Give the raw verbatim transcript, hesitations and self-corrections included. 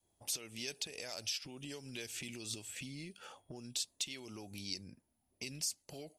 absolvierte er ein Studium der Philosophie und Theologie in Innsbruck